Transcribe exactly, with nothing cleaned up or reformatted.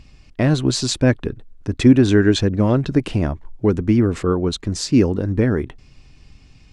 As was suspected, the two deserters had gone to the camp where the beaver fur was concealed and buried.